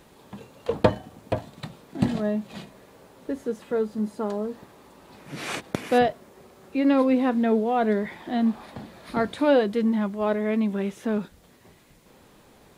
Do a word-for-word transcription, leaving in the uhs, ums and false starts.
Anyway, this is frozen solid. But, you know, we have no water, and our toilet didn't have water anyway, so